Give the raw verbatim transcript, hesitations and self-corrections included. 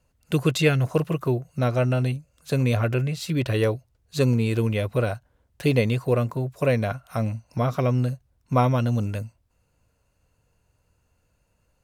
दुखुथिया नखरफोरखौ नागारनानै जोंनि हादोरनि सिबिथाइयाव जोंनि रौनियाफोरा थैनायनि खौरांखौ फरायना आं मा खालामनो मा मानो मोनदों।